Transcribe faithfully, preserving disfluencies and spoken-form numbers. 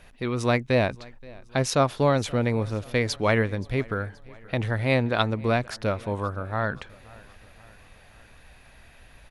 It was like that. I saw Florence running with a face whiter than paper, and her hand on the black stuff over her heart.